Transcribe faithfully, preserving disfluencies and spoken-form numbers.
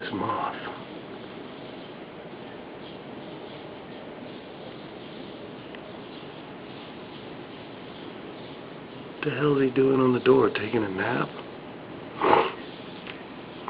This moth. What the hell is he doing on the door? Taking a nap?